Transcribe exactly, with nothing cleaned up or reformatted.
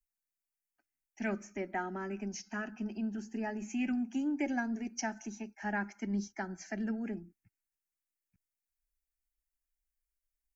Trotz der damaligen starken Industrialisierung ging der landwirtschaftliche Charakter nicht ganz verloren.